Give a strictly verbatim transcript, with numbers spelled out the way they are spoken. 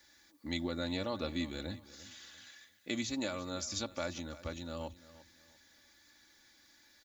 Mi guadagnerò da vivere? E vi segnalo nella stessa pagina, pagina otto,